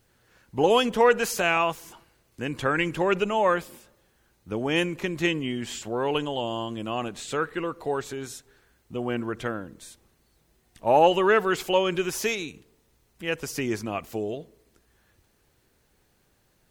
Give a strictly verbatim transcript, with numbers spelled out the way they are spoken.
Blowing toward the south, then turning toward the north, the wind continues swirling along, and on its circular courses the wind returns. All the rivers flow into the sea, yet the sea is not full.